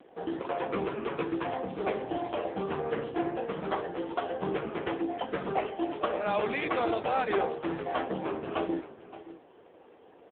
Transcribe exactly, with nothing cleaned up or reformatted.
Raulito Rosario.